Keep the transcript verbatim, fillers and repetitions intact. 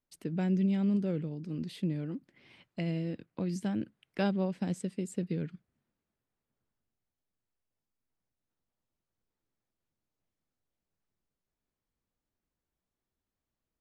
İşte ben dünyanın da öyle olduğunu düşünüyorum. Ee, o yüzden galiba o felsefeyi seviyorum.